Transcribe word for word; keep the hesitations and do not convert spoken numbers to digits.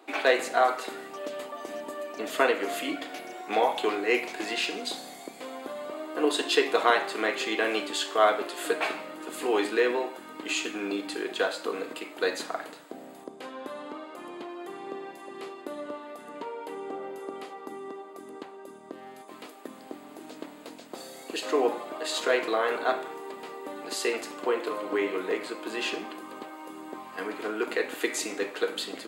Plates out in front of your feet. Mark your leg positions and also check the height to make sure you don't need to scribe it to fit. If the floor is level, you shouldn't need to adjust on the kick plate's height. Just draw a straight line up the center point of where your legs are positioned, and we're going to look at fixing the clips into